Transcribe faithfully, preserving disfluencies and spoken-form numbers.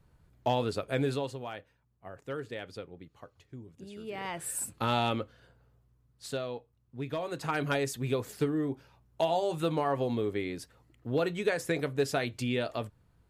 all this up. And this is also why our Thursday episode will be part two of this review. Yes. Um, so we go on the time heist. We go through all of the Marvel movies. What did you guys think of this idea of